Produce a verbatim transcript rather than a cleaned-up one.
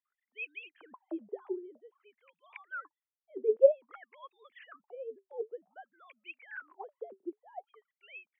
They make him sit down in the seat of honor, and they gave a bottle of champagne opened but not begun was set beside his plate.